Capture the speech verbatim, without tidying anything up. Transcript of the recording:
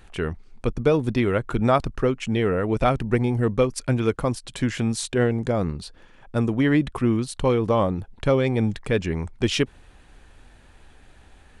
but the Belvedere could not approach nearer without bringing her boats under the Constitution's stern guns, and the wearied crews toiled on, towing and kedging the ship.